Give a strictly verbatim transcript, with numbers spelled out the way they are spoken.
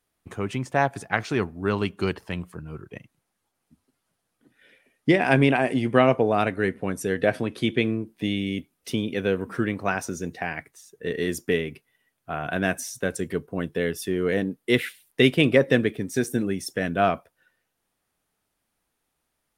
coaching staff is actually a really good thing for Notre Dame. Yeah, I mean, I, you brought up a lot of great points there. Definitely keeping the team, the recruiting classes intact is big, uh, and that's that's a good point there too. And if they can get them to consistently spend up,